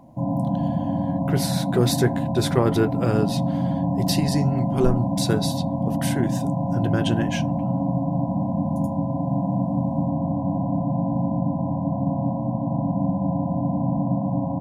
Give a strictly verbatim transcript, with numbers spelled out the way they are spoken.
Chris Gostick describes it as a teasing palimpsest of truth and imagination.